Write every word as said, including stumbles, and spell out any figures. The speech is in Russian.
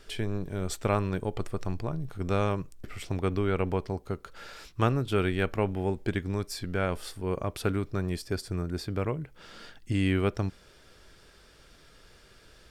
Очень э, странный опыт в этом плане, когда в прошлом году я работал как менеджер, и я пробовал перегнуть себя в свою абсолютно неестественную для себя роль. И в этом